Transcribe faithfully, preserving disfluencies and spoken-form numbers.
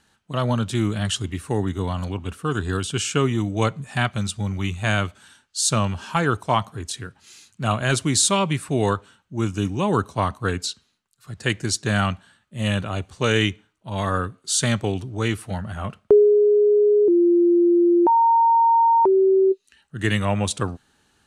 What I want to do actually before we go on a little bit further here is just show you what happens when we have some higher clock rates here. Now, as we saw before with the lower clock rates, if I take this down and I play our sampled waveform out, we're getting almost a